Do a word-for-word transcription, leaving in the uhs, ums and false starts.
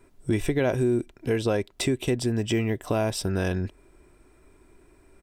we figured out who, there's like two kids in the junior class, and then